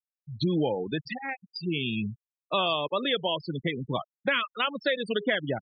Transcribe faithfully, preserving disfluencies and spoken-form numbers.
duo, the tag team of Aaliyah Boston and Caitlin Clark. Now, I'm going to say this with a caveat.